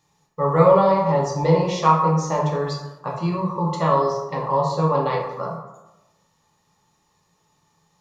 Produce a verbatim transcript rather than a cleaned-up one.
Moroni has many shopping centers, a few hotels, and also a nightclub.